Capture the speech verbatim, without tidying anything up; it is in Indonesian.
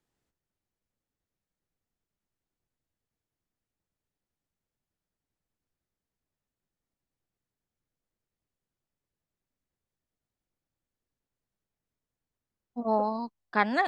Oh, karena